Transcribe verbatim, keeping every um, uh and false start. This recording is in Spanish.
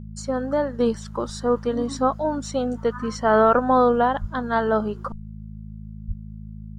En la grabación del disco se utilizó un sintetizador modular analógico.